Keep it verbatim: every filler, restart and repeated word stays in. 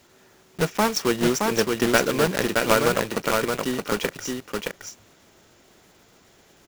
The funds were used in the development and deployment of productivity projects.